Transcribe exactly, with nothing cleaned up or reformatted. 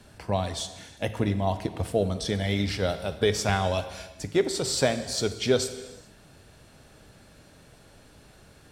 price equity market performance in Asia at this hour to give us a sense of just